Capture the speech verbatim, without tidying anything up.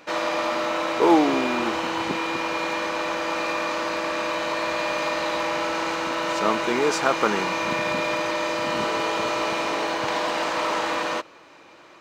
Oh, something is happening.